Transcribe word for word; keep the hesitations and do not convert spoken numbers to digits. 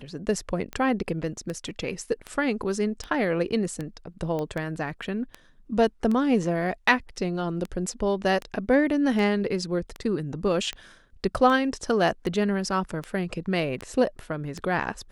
doctors at this point tried to convince Mister Chase that Frank was entirely innocent of the whole transaction, but the miser, acting on the principle that a bird in the hand is worth two in the bush, declined to let the generous offer Frank had made slip from his grasp.